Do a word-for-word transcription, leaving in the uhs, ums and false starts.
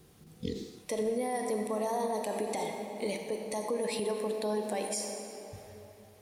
Termina la temporada en la capital, el espectáculo giró por todo el país.